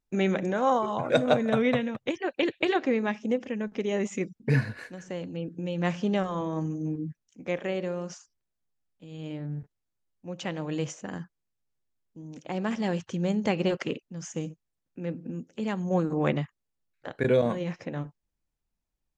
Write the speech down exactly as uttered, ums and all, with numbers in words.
Me ima- no, no, en la hoguera no. Es lo, es, es lo que me imaginé, pero no quería decir. No sé, me, me imagino mm, guerreros, eh, mucha nobleza. Mm, Además, la vestimenta creo que, no sé, me- mm, era muy buena. No, no Pero digas que no.